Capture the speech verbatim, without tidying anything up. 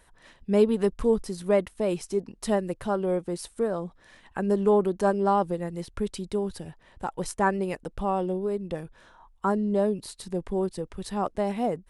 Maybe the porter's red face didn't turn the colour of his frill, and the Lord of Dunlavin and his pretty daughter, that were standing at the parlour window, unknowns to the porter, put out their heads.